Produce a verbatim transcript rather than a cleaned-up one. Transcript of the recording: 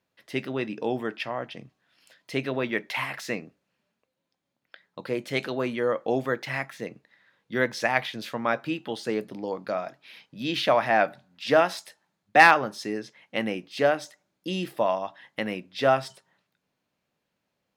Take away the overcharging. Take away your taxing. Okay, take away your overtaxing. Your exactions from my people, saith the Lord God. Ye shall have just balances and a just ephah and a just